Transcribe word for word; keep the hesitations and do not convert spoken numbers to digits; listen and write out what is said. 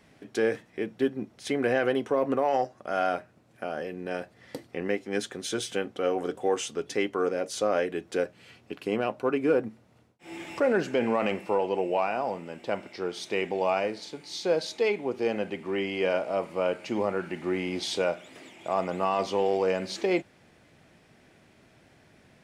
It, uh, it didn't seem to have any problem at all uh, uh, in uh, in making this consistent uh, over the course of the taper of that side. It uh, it came out pretty good. Printer's been running for a little while, and the temperature has stabilized. It's uh, stayed within a degree uh, of uh, two hundred degrees uh, on the nozzle, and stayed